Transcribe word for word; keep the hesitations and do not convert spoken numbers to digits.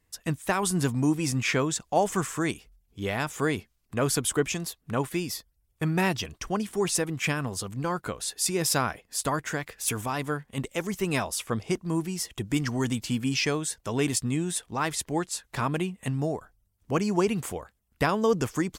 and thousands of movies and shows all for free. Yeah, free. No subscriptions, no fees. Imagine twenty-four seven channels of Narcos, C S I, Star Trek, Survivor, and everything else from hit movies to binge-worthy T V shows, the latest news, live sports, comedy, and more. What are you waiting for? Download the free